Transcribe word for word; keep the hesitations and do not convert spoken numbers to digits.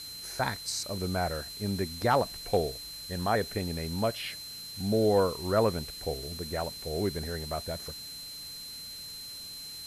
facts of the matter in the Gallup poll. In my opinion, a much more relevant poll, the Gallup poll. We've been hearing about that for